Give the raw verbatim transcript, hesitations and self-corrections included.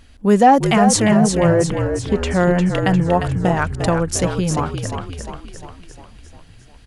Without answering a word, he turned and walked back towards the Haymarket.